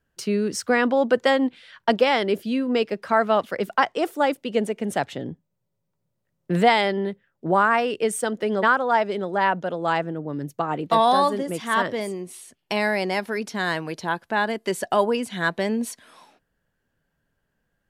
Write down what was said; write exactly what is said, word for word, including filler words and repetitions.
to scramble. But then again, if you make a carve out for, if if life begins at conception, then why is something not alive in a lab but alive in a woman's body? That All doesn't make sense. All this happens, Erin, every time we talk about it. This always happens